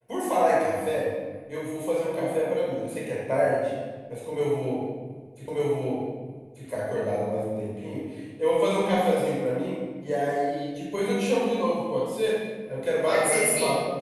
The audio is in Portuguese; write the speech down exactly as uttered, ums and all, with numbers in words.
Por falar em café, eu vou fazer um café pra mim. Eu sei que é tarde, mas como eu vou, como eu vou ficar acordado mais um tempinho, eu vou fazer um cafezinho pra mim e aí depois eu te chamo de novo, pode ser? Eu quero Pode bater ser mais um sim. papo.